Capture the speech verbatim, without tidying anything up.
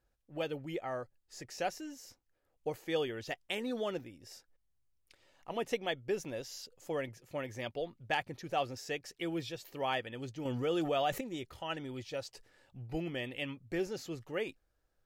whether we are successes or failures at any one of these. I'm going to take my business for an, for an example. Back in two thousand six, it was just thriving. It was doing really well. I think the economy was just booming and business was great.